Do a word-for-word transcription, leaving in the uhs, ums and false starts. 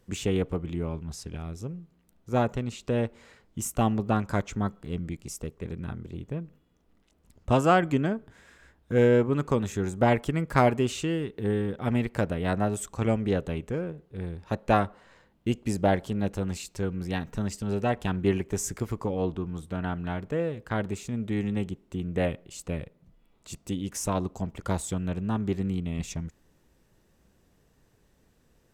bir şey yapabiliyor olması lazım. Zaten işte İstanbul'dan kaçmak en büyük isteklerinden biriydi. Pazar günü e, bunu konuşuyoruz. Berke'nin kardeşi e, Amerika'da, yani daha doğrusu Kolombiya'daydı. E, hatta ilk biz Berke'ninle tanıştığımız, yani tanıştığımızda derken birlikte sıkı fıkı olduğumuz dönemlerde kardeşinin düğününe gittiğinde işte ciddi ilk sağlık komplikasyonlarından birini yine yaşamış.